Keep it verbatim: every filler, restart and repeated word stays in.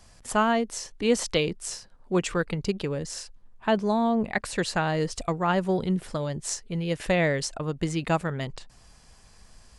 Besides, the estates, which were contiguous, had long exercised a rival influence in the affairs of a busy government.